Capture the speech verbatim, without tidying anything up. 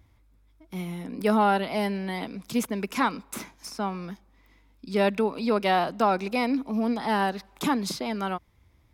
Jag har en kristen bekant som gör yoga dagligen och hon är kanske en av de